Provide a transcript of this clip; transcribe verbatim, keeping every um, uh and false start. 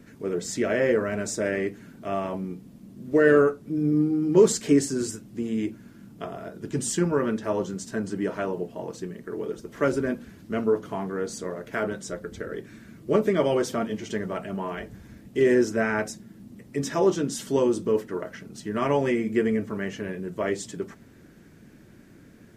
whether it's C I A or N S A, um, where in most cases the uh, the consumer of intelligence tends to be a high-level policymaker, whether it's the president, member of Congress, or a cabinet secretary. One thing I've always found interesting about M I is that intelligence flows both directions. You're not only giving information and advice to the